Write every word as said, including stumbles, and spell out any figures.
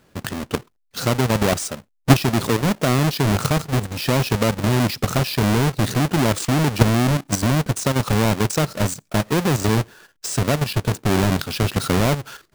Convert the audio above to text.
מבחינתו. חבר אבו עסן, מי שלכאורה טען שנכח בפגישה שבה בני המשפחה שלו החליטו להפליל את ג'מיל זמן קצר אחרי הרצח, אז העד הזה סירב לשתף פעולה מחשש לחייו,